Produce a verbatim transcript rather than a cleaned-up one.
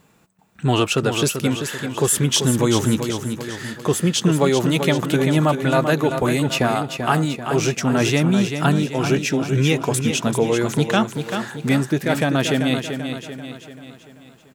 Może przede Może wszystkim, przede wszystkim kosmicznym wojownikiem. Kosmicznym wojownikiem, który nie ma bladego pojęcia ani o życiu na Ziemi, ani o życiu niekosmicznego wojownika, więc gdy trafia na Ziemię,